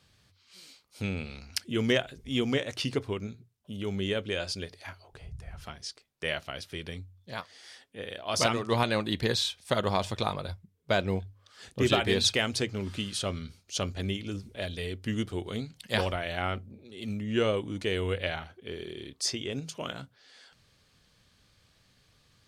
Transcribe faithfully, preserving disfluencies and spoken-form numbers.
Hmm. Jo, mere, jo mere jeg kigger på den, jo mere bliver jeg sådan lidt, ja, okay, det er faktisk, det er faktisk fedt, ikke? Ja. Øh, og samt, du, du har nævnt I P S, før du har også forklaret mig det. Hvad er det nu? Det er bare den skærmteknologi, som, som panelet er bygget på, ikke? Ja. Hvor der er en nyere udgave af øh, T N, tror jeg.